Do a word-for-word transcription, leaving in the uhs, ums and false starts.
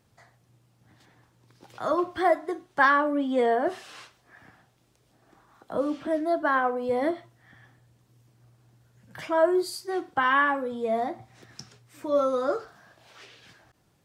Open the barrier. Open the barrier. Close the barrier full.